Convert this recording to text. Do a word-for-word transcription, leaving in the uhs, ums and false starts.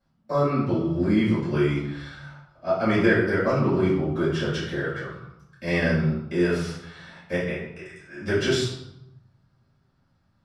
unbelievably, uh, I mean, they're, they're unbelievable good judge of character. And if, and they're just,